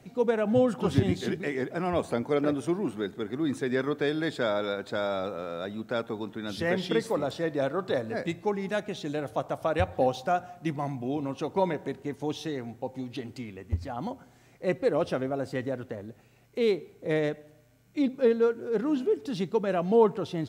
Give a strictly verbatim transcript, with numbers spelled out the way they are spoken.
Come era molto sensibile. Eh, no, no, sta ancora andando su Roosevelt, perché lui in sedia a rotelle ci ha, ci ha aiutato contro i nazifascisti. Sempre con la sedia a rotelle, eh. piccolina, che se l'era fatta fare apposta di bambù, non so come, perché fosse un po' più gentile, diciamo, e però c'aveva la sedia a rotelle. E eh, il, il, Roosevelt, siccome era molto sensibile,